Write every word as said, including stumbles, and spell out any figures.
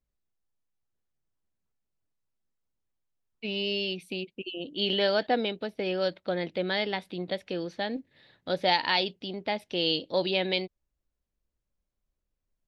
Sí, sí, sí. Y luego también, pues te digo, con el tema de las tintas que usan, o sea, hay tintas que obviamente